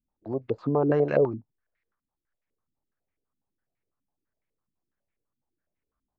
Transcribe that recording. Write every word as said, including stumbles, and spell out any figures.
موجود بس هم قليل قوي.